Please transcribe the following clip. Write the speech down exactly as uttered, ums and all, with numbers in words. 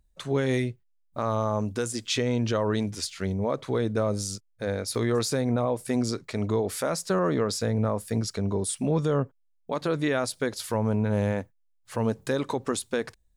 way um, does it change our industry? In what way does, uh, so you're saying now things can go faster, you're saying now things can go smoother. What are the aspects from an uh, from a telco perspective